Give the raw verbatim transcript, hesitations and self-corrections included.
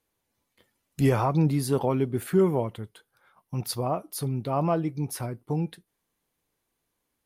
Wir haben diese Rolle befürwortet, und zwar zum damaligen Zeitpunkt.